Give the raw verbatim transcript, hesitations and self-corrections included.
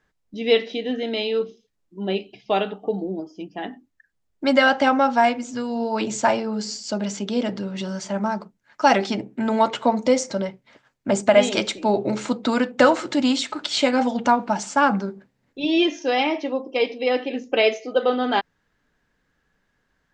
divertidas e meio, meio que fora do comum, assim, sabe? Me deu até uma vibes do ensaio sobre a cegueira do José Saramago. Claro que num outro contexto, né? Mas parece que é Sim, sim. tipo um futuro tão futurístico que chega a voltar ao passado. Isso, é, tipo, porque aí tu vê aqueles prédios tudo abandonados.